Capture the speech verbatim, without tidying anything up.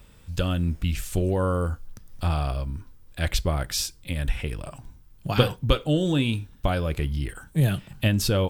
done before um, Xbox and Halo. Wow. But but only by like a year. Yeah. And so